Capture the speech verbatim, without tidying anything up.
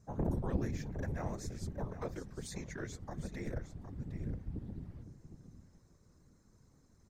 or correlation analysis or other procedures on the data.